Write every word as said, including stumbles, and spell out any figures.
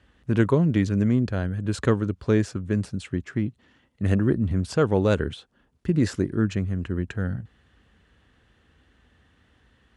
The de Gondis, in the meantime, had discovered the place of Vincent's retreat, and had written him several letters, piteously urging him to return.